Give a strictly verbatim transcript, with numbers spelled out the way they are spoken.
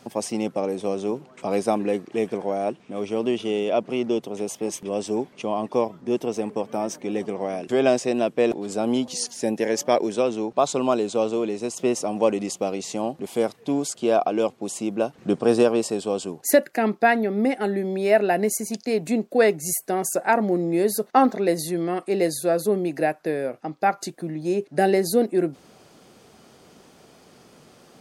Fasciné par les oiseaux, par exemple l'aigle royal. Mais aujourd'hui, j'ai appris d'autres espèces d'oiseaux qui ont encore d'autres importances que l'aigle royal. Je vais lancer un appel aux amis qui ne s'intéressent pas aux oiseaux, pas seulement les oiseaux, les espèces en voie de disparition, de faire tout ce qui est à leur possible, de préserver ces oiseaux. Cette campagne met en lumière la nécessité d'une coexistence harmonieuse entre les humains et les oiseaux migrateurs, en particulier dans les zones urbaines.